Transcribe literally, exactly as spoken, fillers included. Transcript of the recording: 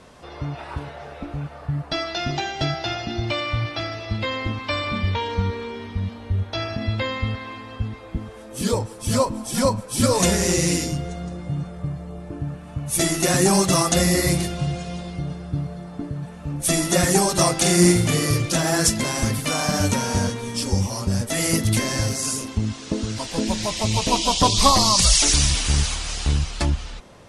Yo, yo, yo, yo, hey, figyelj oda még, figyelj oda ki, én tesznek veled, soha ne vétkezz.